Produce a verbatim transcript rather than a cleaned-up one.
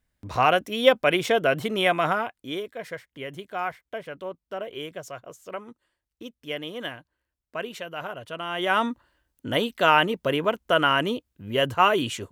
भारतीयपरिषदधिनियमः एकषष्ट्यधिकाष्टशतोत्तरएकसहस्रम् इत्यनेन परिषदः रचनायां नैकानि परिवर्तनानि व्यधायिषुः।